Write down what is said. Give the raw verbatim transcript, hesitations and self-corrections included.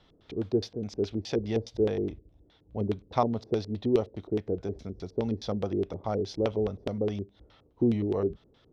or distance, as we said yesterday, when the Talmud says you do have to create that distance, it's only somebody at the highest level and somebody who you are